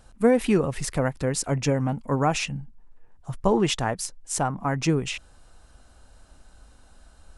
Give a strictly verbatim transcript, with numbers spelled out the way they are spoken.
Very few of his characters are German or Russian. Of Polish types, some are Jewish.